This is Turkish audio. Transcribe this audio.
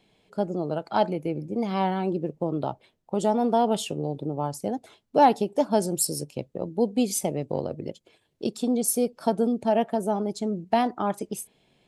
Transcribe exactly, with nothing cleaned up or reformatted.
kadın olarak adledebildiğin herhangi bir konuda kocandan daha başarılı olduğunu varsayalım. Bu erkek de hazımsızlık yapıyor. Bu bir sebebi olabilir. İkincisi, kadın para kazandığı için ben artık